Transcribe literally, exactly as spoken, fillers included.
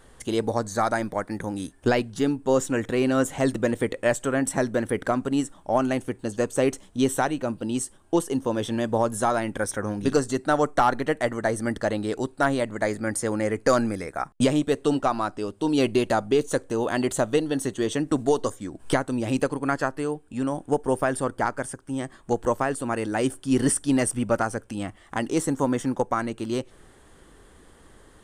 के लिए बहुत ज़्यादा इंपॉर्टेंट होंगी, like gym, personal trainers, health benefit restaurants, health benefit companies, online fitness websites. ये सारी कंपनीज उस इन्फॉर्मेशन में बहुत ज़्यादा इंटरेस्टेड होंगी, बिकॉज जितना वो टारगेटेड एडवर्टाइजमेंट करेंगे उतना ही एडवर्टाइजमेंट से उन्हें रिटर्न मिलेगा। यहीं पे तुम काम आते हो, तुम ये डेटा बेच सकते हो and it's a win win situation to both of you. क्या तुम यहीं तक रुकना चाहते हो? यू नो वो प्रोफाइल्स और क्या कर सकती हैं? वो प्रोफाइल्स तुम्हारे लाइफ की रिस्कीनेस भी बता सकती हैं एंड इस इंफॉर्मेशन को पाने के लिए